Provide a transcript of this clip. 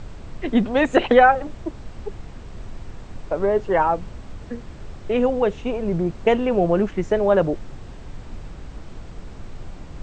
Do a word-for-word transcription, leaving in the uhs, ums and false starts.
يتمسح يعني. ماشي يا عم. ايه هو الشيء اللي بيتكلم وملوش لسان ولا بق؟